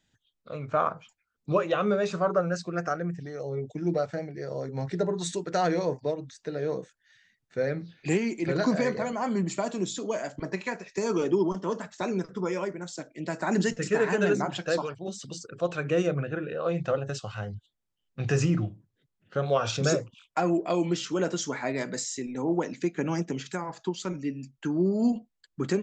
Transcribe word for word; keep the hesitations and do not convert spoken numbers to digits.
ما ينفعش. و- يا عم ماشي، فرضا الناس كلها اتعلمت الاي اي وكله بقى فاهم الاي اي، ما هو كده برضه السوق بتاعه يقف برضه، ستيل هيقف. فاهم؟ ليه؟ اللي تكون فلا فاهم تمام يعني. معاه مش معناته ان السوق واقف، ما انت كده هتحتاجه يا دود. وانت وانت هتتعلم انك تبقى اي اي بنفسك، انت هتتعلم ازاي انت كده كده تتعامل لازم معاه بشكل تحتاجه. صح. بص بص، الفتره الجايه من غير الاي اي انت ولا تسوى حاجه، انت زيرو. فاهم؟ وعلى الشمال. بس او او مش ولا تسوى حاجه، بس اللي هو الفكره ان هو انت مش هتعرف توصل للترو